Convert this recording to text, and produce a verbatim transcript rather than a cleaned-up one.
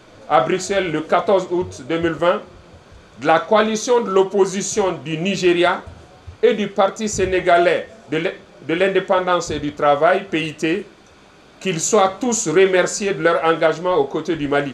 à Bruxelles le quatorze août deux mille vingt, de la coalition de l'opposition du Nigeria et du Parti sénégalais de l'indépendance et du travail, P I T, qu'ils soient tous remerciés de leur engagement aux côtés du Mali.